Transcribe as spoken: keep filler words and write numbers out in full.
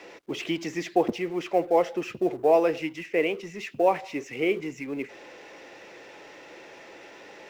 Os kits esportivos compostos por bolas de diferentes esportes, redes e uniformes